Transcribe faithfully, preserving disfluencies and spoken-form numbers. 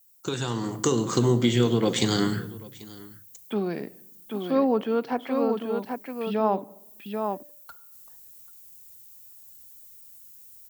各项各个科目必须要做到平衡。对，对，所以我觉得他这个，我觉得他这个比较比较。